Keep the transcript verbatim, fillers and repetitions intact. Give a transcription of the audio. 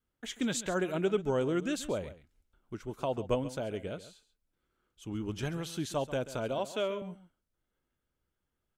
We're actually going to start it under the broiler this way, which we'll call the bone side, I guess. So we will generously salt that side also.